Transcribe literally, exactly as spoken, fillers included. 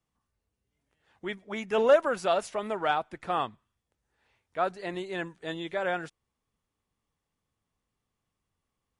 We we delivers us from the wrath to come. God, and and, and you got to understand.